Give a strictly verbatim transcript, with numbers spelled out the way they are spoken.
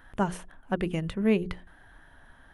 Thus I began to read.